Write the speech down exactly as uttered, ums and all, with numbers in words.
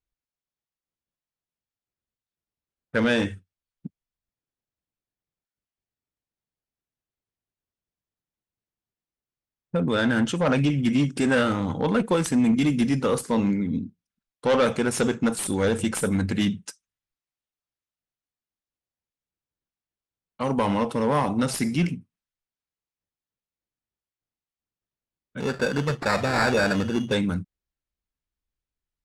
كمان. حلو، يعني هنشوف على جيل جديد كده. والله كويس ان الجيل الجديد ده اصلا طالع كده ثابت نفسه وعارف يكسب مدريد. اربع مرات ورا بعض نفس الجيل. هي تقريبا كعبها عالي على مدريد دايما.